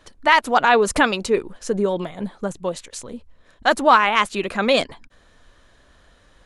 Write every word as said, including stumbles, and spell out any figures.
"That's what I was coming to," said the old man, less boisterously. "That's why I asked you to come in."